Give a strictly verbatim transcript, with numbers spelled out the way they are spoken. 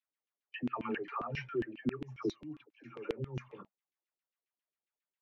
Die amerikanische Regierung versucht, die Verwendung von